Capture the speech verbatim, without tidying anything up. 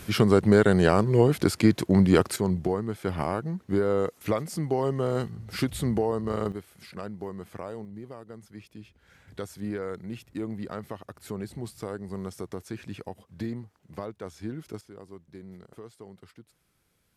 die schon seit mehreren Jahren läuft. Es geht um die Aktion Bäume für Hagen. Wir pflanzen Bäume, schützen Bäume, wir schneiden Bäume frei. Und mir war ganz wichtig, dass wir nicht irgendwie einfach Aktionismus zeigen, sondern dass da tatsächlich auch dem Wald das hilft, dass wir also den Förster unterstützen.